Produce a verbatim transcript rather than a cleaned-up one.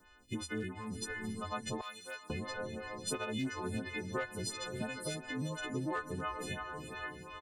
Each day one day in the hot box, so that I usually have to get breakfast, and I thought, you know, the work around it.